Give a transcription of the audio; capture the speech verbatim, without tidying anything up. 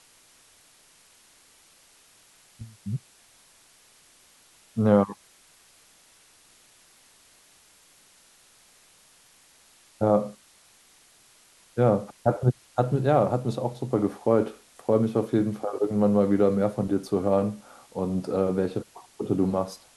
Mhm. Ja, ja, ja. Hat mich, hat mich, ja, hat mich auch super gefreut. Freue mich auf jeden Fall, irgendwann mal wieder mehr von dir zu hören und äh, welche Fortschritte du machst.